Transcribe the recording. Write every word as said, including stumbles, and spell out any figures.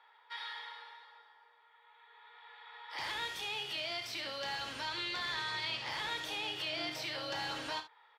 I can't get you out my mind. I can't get you out my